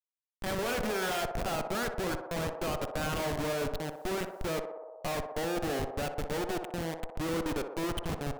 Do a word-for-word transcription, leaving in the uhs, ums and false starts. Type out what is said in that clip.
And one of your uh, uh, very important points on the panel was the importance of, of mobile, that the mobile phone is really the first one